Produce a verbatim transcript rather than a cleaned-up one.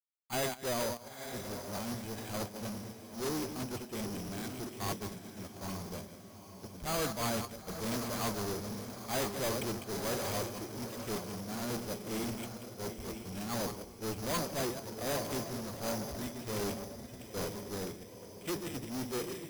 I excel is designed to help them really understand the master topics in a fun way. It's powered by advanced algorithms. I excel gives the right help to each kid no matter the age or personality. There's one site for all kids in the home pre K to twelfth grade. Kids should use it